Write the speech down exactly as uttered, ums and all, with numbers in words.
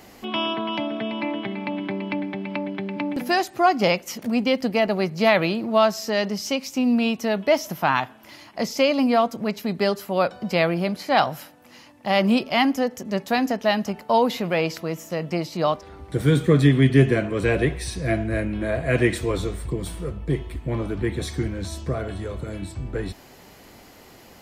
The first project we did together with Jerry was uh, the sixteen meter Bestevaar, a sailing yacht which we built for Jerry himself. And he entered the Transatlantic Ocean Race with uh, this yacht. The first project we did then was Addicks, and then uh, Addicks was of course a big, one of the biggest schooners private yacht owners based.